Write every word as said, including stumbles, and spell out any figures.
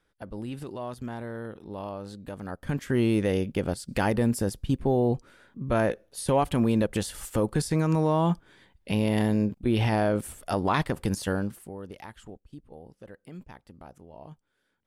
I believe that laws matter. Laws govern our country. They give us guidance as people. But so often we end up just focusing on the law, and we have a lack of concern for the actual people that are impacted by the law.